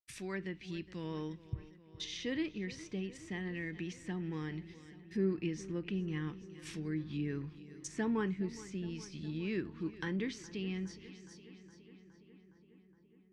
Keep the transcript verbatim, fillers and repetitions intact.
for the people, shouldn't your state senator be someone who is looking out for you? Someone who sees you, who understands